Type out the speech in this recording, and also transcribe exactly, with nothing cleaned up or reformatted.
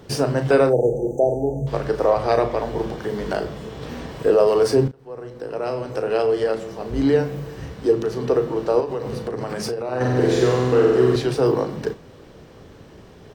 Precisamente era de reclutarlo para que trabajara para un grupo criminal. El adolescente fue reintegrado, entregado ya a su familia, y el presunto reclutador, bueno, pues permanecerá en prisión preventiva oficiosa durante